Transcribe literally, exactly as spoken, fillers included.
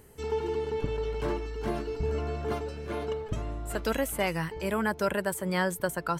La Torre Cega era una torre de senyals de la costa